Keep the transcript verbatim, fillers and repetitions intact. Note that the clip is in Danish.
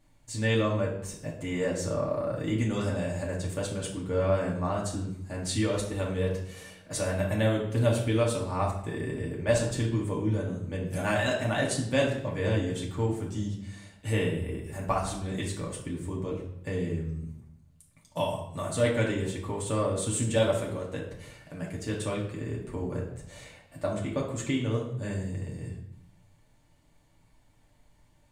signal om, at, at det er altså ikke noget, han er, han er tilfreds med at skulle gøre meget tid. Han siger også det her med, at altså, han, han er jo den her spiller, som har haft øh, masser af tilbud fra udlandet, men ja. han, har, han har altid valgt at være i F C K, fordi øh, han bare simpelthen elsker at spille fodbold. Øh, og når han så ikke gør det i F C K, så, så synes jeg i hvert fald godt, at, at man kan til at tolke øh, på, at, at der måske godt kunne ske noget. Øh,